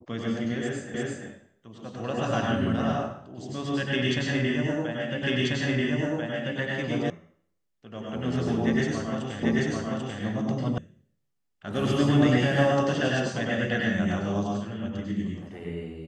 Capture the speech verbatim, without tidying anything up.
Poison की base है, तो उसका थोड़ा सा हार्ट बीट बढ़ा, तो उसमें उसने टेंशन नहीं लिया, वो पैनिक टेंशन नहीं लिया, वो पैनिक अटैक की वजह, तो डॉक्टर ने उसे बोल दिया कि स्मार्ट वॉच पहने, स्मार्ट वॉच पहनो मत, तो मत। अगर उसने वो नहीं पहना होता तो शायद उसको पैनिक अटैक नहीं आता, वो हॉस्पिटल में भर्ती भी नहीं होता।